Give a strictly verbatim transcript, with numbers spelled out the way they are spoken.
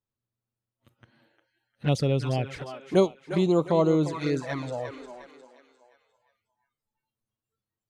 And also there's Lodge. Nope, beating the Ricardos is Amazon.